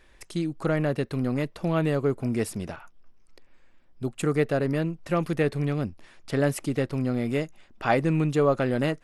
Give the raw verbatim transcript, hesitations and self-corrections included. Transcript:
특히 우크라이나 대통령의 통화 내역을 공개했습니다. 녹취록에 따르면 트럼프 대통령은 젤렌스키 대통령에게 바이든 문제와 관련해